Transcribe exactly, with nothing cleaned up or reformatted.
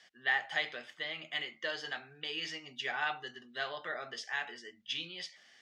that type of thing, and it does an amazing job. The developer of this app is a genius.